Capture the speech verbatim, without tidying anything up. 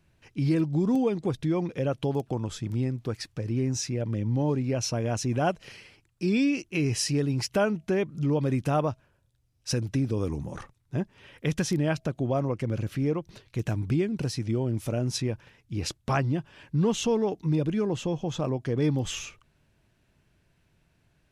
Y el gurú en cuestión era todo conocimiento, experiencia, memoria, sagacidad y, eh, si el instante lo ameritaba, sentido del humor. ¿eh? Este cineasta cubano al que me refiero, que también residió en Francia y España, no solo me abrió los ojos a lo que vemos